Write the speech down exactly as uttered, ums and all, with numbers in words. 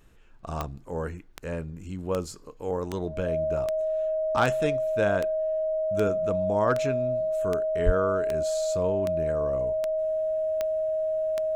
um, or he, and he was or a little banged up. I think that the the margin for error is so narrow.